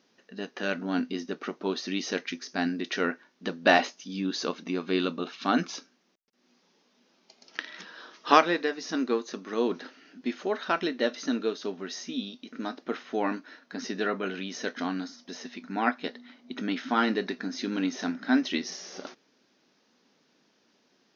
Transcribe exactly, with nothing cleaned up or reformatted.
The third one is the proposed research expenditure, the best use of the available funds. Harley Davidson goes abroad. Before Harley Davidson goes overseas, it must perform considerable research on a specific market. It may find that the consumer in some countries